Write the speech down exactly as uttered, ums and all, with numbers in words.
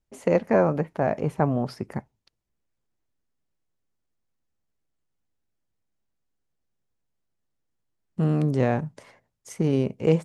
cerca de donde está esa música. Mm, ya, sí,